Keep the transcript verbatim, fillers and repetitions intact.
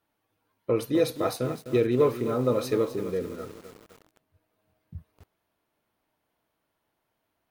Els dies passen i arriba el final de la seva condemna.